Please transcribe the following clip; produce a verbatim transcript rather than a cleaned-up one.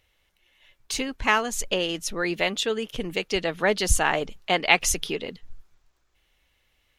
Two palace aides were eventually convicted of regicide and executed.